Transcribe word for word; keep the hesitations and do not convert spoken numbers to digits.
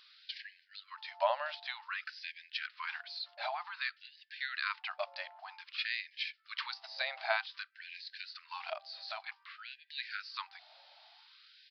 Two bombers, two rank seven jet fighters. However, they all appeared after update Wind of Change, which was the same patch that brought us custom loadouts, so it probably has something.